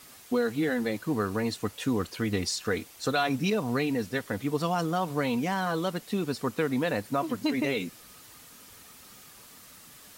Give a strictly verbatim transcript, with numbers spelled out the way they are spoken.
where here in Vancouver, it rains for two or three days straight. So the idea of rain is different. People say, oh, I love rain. Yeah, I love it too if it's for thirty minutes, not for three days.